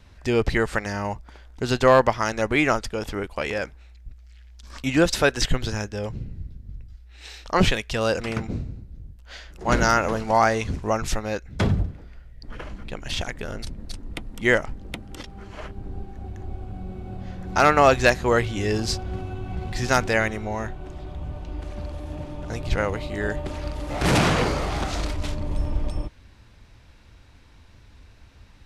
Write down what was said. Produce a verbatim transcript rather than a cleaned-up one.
do up here for now. There's a door behind there, but you don't have to go through it quite yet. You do have to fight this Crimson Head, though. I'm just gonna kill it. I mean, why not? I mean, why run from it? Get my shotgun. Yeah. I don't know exactly where he is, because he's not there anymore. I think he's right over here.